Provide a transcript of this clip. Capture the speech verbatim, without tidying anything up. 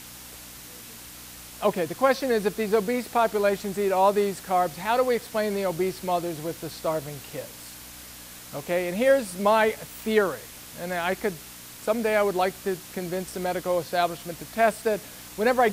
Okay, the question is, if these obese populations eat all these carbs, how do we explain the obese mothers with the starving kids? Okay, and here's my theory. And I could, someday I would like to convince the medical establishment to test it. Whenever I